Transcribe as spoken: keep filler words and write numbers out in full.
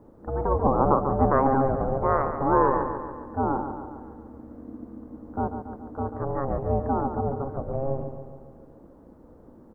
ก็ไม่ต้องห่วงแล้วหรอกทนายเราอย่างนี้ได้เพราะว่าก็ก็ก็ทำงานแบบนี้ก็ก็มีความสุขเลย